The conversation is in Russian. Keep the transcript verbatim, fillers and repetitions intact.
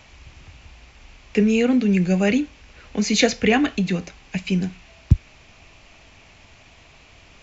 Ты мне ерунду не говори, он сейчас прямо идет, Афина.